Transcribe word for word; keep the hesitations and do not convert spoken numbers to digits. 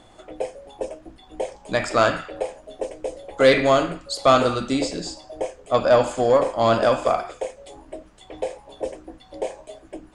Next line. Grade one spondylolisthesis of L four on L five.